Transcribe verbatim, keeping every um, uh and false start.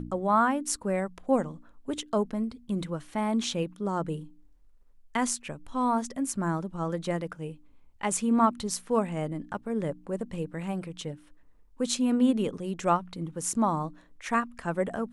a wide square portal which opened into a fan-shaped lobby. Estra paused and smiled apologetically as he mopped his forehead and upper lip with a paper handkerchief, which he immediately dropped into a small, trap-covered opening.